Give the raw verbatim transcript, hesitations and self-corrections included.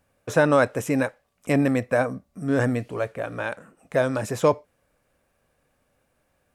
Sanoa, että siinä ennemmin tai myöhemmin tulee käymään, käymään se soppa.